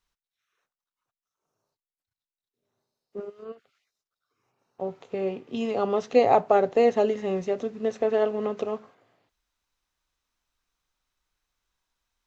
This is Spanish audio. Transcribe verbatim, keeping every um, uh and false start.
Mm, ok, y digamos que aparte de esa licencia, tú tienes que hacer algún otro.